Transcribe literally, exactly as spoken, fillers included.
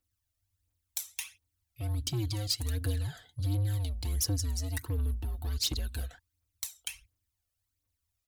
Emiti egya kiragala girinaanidde ensozi eziriko omuddo ogwa kiragala.